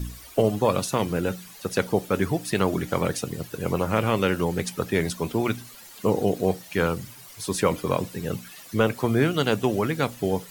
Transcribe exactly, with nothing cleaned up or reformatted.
om bara samhället så att säga kopplade ihop sina olika verksamheter. Jag menar, här handlar det då om exploateringskontoret och, och, och eh, socialförvaltningen. Men kommunerna är dåliga på